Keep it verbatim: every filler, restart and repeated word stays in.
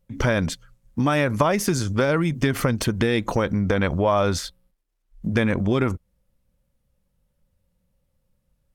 Pence. My advice is very different today, Quentin, than it was, than it would have